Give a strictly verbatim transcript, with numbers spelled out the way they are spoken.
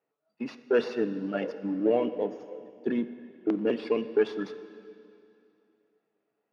This person might be one of three mentioned persons